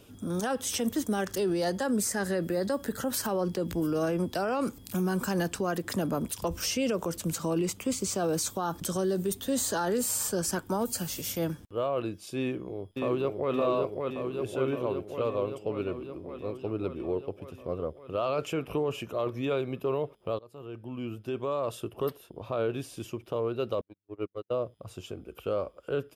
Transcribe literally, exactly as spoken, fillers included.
რავთ, ჩემთვის მარტივია და მისაღებია და ვფიქრობ სავალდებულოა, იმიტომ რომ მანქანა თუ არ იქნება მწყობრში, როგორც მძღოლისთვის, ისევე სხვა მძღოლებისთვის არის საკმაოდ საშიში. რა არიცი, თავიდან ყველა თავიდან ისე ვიყავით რა განწყობილები, განწყობილები უარყოფითად, მაგრამ რაღაც შემთხვევაში კარგია, იმიტომ რომ რაღაცა რეგულირდება, ასე ვთქვათ, ჰაერის სისუფთავე და დაბინძურება და ასე შემდეგ რა. ერთი